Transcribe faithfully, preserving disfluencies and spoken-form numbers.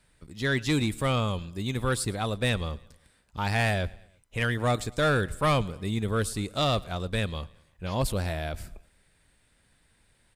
Jerry Jeudy from the University of Alabama. I have Henry Ruggs the third from the University of Alabama. And I also have